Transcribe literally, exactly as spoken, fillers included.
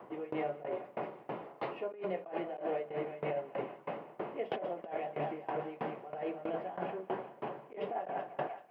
दिवैनीहरूलाई सबै नेपाली दाजुभाइ दिदीबहिनीहरूलाई यस सफलताका निम्ति हार्दिक बधाई भन्न चाहन्छु। यस्ता